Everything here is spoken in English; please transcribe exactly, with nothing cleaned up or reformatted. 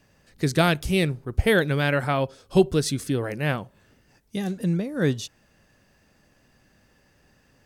because God can repair it no matter how hopeless you feel right now. Yeah, and, and marriage,